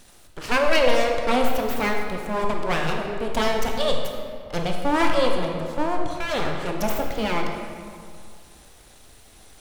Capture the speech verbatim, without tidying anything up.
The hungry man placed himself before the bread and began to eat, and before evening the whole pile had disappeared.